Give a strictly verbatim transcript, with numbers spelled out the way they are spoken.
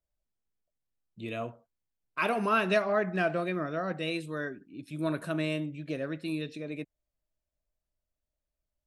You know, I don't mind. There are now. Don't get me wrong. There are days where if you want to come in, you get everything that you got to get.